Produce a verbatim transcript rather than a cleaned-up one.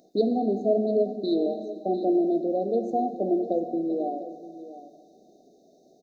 y analizar medios vivos, tanto en la naturaleza como en cautividad.